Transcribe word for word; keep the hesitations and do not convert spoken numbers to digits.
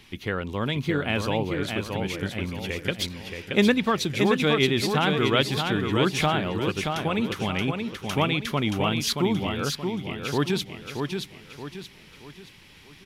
Care and Learning here, as always, with Commissioner Amy Jacobs. In many parts of Georgia, it is time to register your child for the twenty twenty twenty twenty-one school year. Georgia's